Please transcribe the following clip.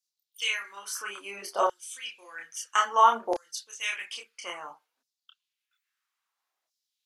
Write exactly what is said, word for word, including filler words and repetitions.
They are mostly used on freeboards and longboards without a kicktail.